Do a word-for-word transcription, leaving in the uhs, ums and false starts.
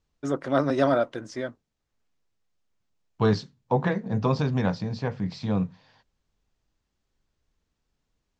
Es lo que más me llama la atención. Pues, ok, entonces mira, ciencia ficción.